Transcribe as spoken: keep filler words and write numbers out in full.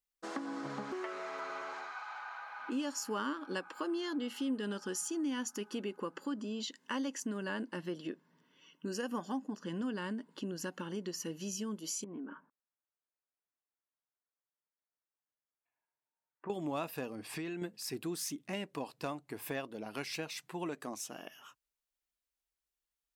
Hier soir, la première du film de notre cinéaste québécois prodige, Alex Nolan, avait lieu. Nous avons rencontré Nolan qui nous a parlé de sa vision du cinéma. Pour moi, faire un film, c'est aussi important que faire de la recherche pour le cancer.